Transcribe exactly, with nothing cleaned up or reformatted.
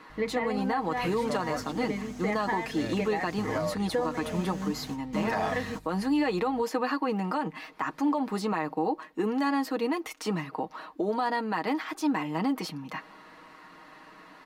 일주문이나 뭐 대웅전에서는 눈하고 귀, 입을 가린 원숭이 조각을 종종 볼 수 있는데요. 원숭이가 이런 모습을 하고 있는 건 나쁜 건 보지 말고 음란한 소리는 듣지 말고 오만한 말은 하지 말라는 뜻입니다.